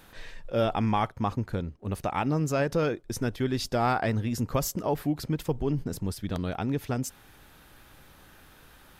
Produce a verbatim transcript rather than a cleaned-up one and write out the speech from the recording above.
äh, am Markt machen können. Und auf der anderen Seite ist natürlich da ein riesen Kostenaufwuchs mit verbunden. Es muss wieder neu angepflanzt